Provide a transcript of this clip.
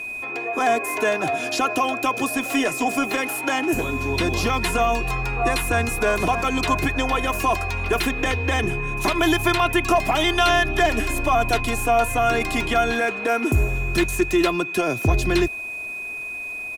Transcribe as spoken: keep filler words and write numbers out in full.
Wax then, shut out a pussy face, who fi vex then? The jugs out, you sense them. Back a look up pitney while you fuck, you fit dead then. Family fi matic up, I in a head then. Spartacus sauce and kick and leg them. Big city, I'm a turf, watch me lift.